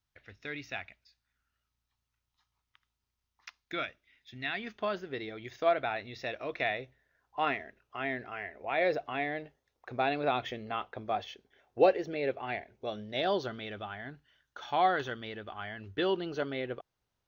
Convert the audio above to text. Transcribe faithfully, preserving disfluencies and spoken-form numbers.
for thirty seconds. Good. So now you've paused the video, you've thought about it, and you said, okay, iron, iron, iron. Why is iron combining with oxygen not combustion? What is made of iron? Well, nails are made of iron, cars are made of iron, buildings are made of